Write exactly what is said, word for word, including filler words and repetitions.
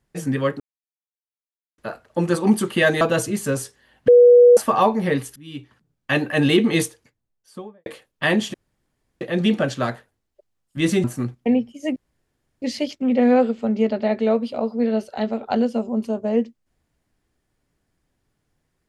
Die wollten, um das umzukehren, ja, das ist es. Wenn du das vor Augen hältst, wie ein, ein Leben ist, so weg, ein, ein Wimpernschlag. Wir sind. Wenn ich diese Geschichten wieder höre von dir, da, da glaube ich auch wieder, dass einfach alles auf unserer Welt